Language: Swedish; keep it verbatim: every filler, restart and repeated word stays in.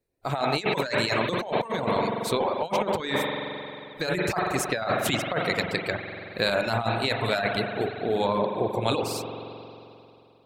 han är på väg igenom, då kapar de honom. Så Arsenal tar ju väldigt taktiska frisparkar kan jag tycka, när han är på väg att och, och komma loss.